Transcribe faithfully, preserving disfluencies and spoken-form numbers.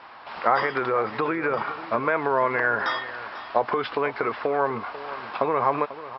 I had to uh, delete a, a member on there. I'll post a link to the forum. I'm gonna. I'm gonna